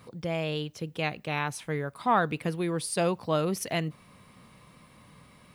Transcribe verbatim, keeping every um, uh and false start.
day to get gas for your car because we were so close and